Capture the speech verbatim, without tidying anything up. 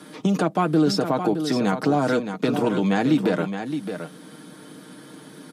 incapabile să facă opțiunea clară pentru lumea liberă.